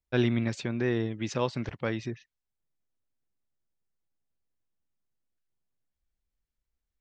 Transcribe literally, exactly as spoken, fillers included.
la eliminación de visados entre países.